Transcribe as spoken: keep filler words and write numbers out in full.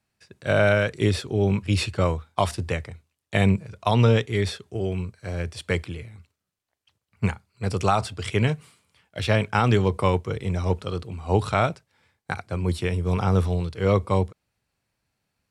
uh, is om risico af te dekken. En het andere is om uh, te speculeren. Nou, met dat laatste beginnen. Als jij een aandeel wil kopen in de hoop dat het omhoog gaat, nou, dan moet je, en je wil een aandeel van honderd euro kopen,